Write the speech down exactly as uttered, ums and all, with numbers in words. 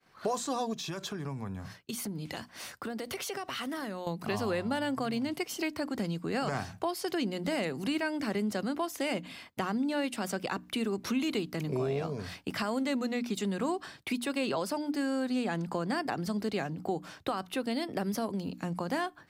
버스하고 지하철 이런 건요? 있습니다. 그런데 택시가 많아요. 그래서 아. 웬만한 거리는 택시를 타고 다니고요. 네. 버스도 있는데 우리랑 다른 점은 버스에 남녀의 좌석이 앞뒤로 분리되어 있다는 거예요. 오. 이 가운데 문을 기준으로 뒤쪽에 여성들이 앉거나 남성들이 앉고 또 앞쪽에는 남성이 앉거나